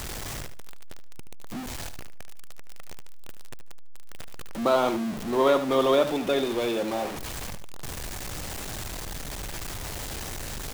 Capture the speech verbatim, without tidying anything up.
Va, me, voy a, me lo voy a apuntar y los voy a llamar.